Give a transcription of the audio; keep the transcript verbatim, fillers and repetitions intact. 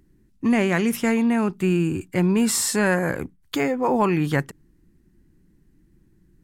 Ναι, η αλήθεια είναι ότι εμείς και όλοι οι γιατροί